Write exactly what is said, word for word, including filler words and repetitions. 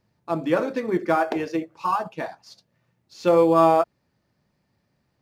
Um, the other thing we've got is a podcast. So uh,